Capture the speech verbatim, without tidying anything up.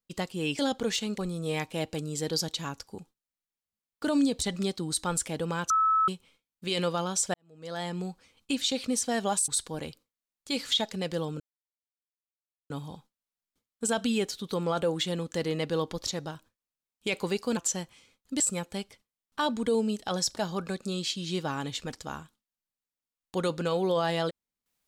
I tak jej chtěla prošenk po ní nějaké peníze do začátku. Kromě předmětů z panské domácnosti věnovala svému milému i všechny své vlastní úspory. Těch však nebylo mnoho. Zabíjet tuto mladou ženu tedy nebylo potřeba. Jako vykonace byl sňatek a budou mít alespoň hodnotnější živá než mrtvá. Podobnou loajalitu